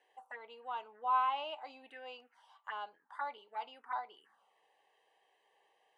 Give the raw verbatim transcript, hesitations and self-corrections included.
thirty-one. Why are you doing um, party? Why do you party?